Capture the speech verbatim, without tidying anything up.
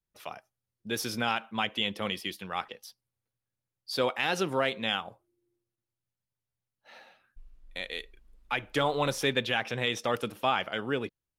five. This is not Mike D'Antoni's Houston Rockets. So as of right now, it, I don't want to say that Jackson Hayes starts at the five. I really